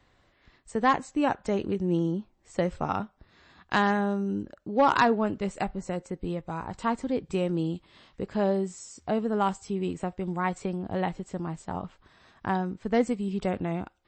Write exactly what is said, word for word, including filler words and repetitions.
So that's the update with me so far. Um, what I want this episode to be about, I titled it Dear Me, because over the last two weeks I've been writing a letter to myself. Um, for those of you who don't know,